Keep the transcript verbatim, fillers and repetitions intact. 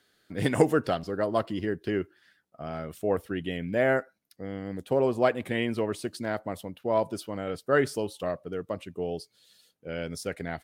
in overtime. So I got lucky here too. Uh, four three game there. Um, the total is Lightning Canadiens over six and a half, minus one twelve. This one had a very slow start, but there were a bunch of goals uh, in the second half